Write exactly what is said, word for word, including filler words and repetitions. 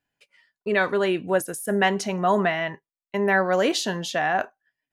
you know, it really was a cementing moment in their relationship.